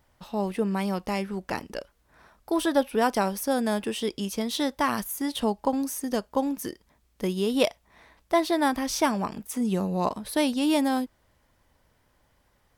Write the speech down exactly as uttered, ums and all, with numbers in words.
后就蛮有代入感的。故事的主要角色呢，就是以前是大丝绸公司的公子的爷爷，但是呢他向往自由哦，所以爷爷呢